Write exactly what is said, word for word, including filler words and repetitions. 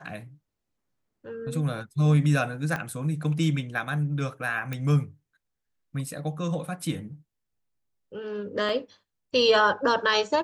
Đấy. Nói chung Ừ. là thôi bây giờ nó cứ giảm xuống thì công ty mình làm ăn được là mình mừng, mình sẽ có cơ hội phát triển. Ừ, đấy thì ờ, đợt này sếp